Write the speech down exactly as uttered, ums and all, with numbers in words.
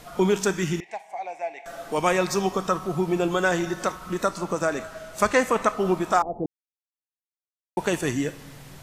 umirta bihi li taf'ala dhalik wa ma yalzamuka tarkuhu min almanahi li tatruka dhalik fa kayfa taqumu bi ta'ati wa kayfa hiya